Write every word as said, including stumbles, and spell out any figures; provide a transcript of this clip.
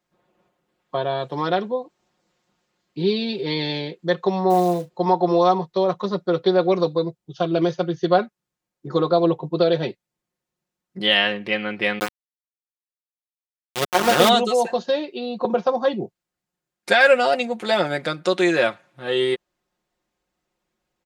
para tomar algo y eh, ver cómo, cómo acomodamos todas las cosas, pero estoy de acuerdo, podemos usar la mesa principal y colocamos los computadores ahí. Ya, entiendo, entiendo. Armas no, el grupo, entonces... José, y conversamos ahí. Claro, no, ningún problema, me encantó tu idea. Ahí